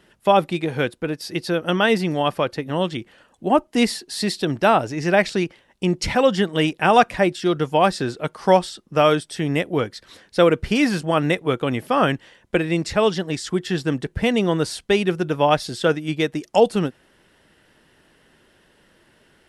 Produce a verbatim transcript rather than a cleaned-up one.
five gigahertz, but it's it's an amazing Wi-Fi technology. What this system does is it actually intelligently allocates your devices across those two networks. So it appears as one network on your phone, but it intelligently switches them depending on the speed of the devices so that you get the ultimate